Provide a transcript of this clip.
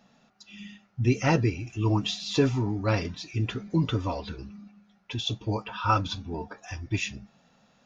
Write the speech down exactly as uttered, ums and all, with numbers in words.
The abbey launched several raids into Unterwalden to support Habsburg ambition.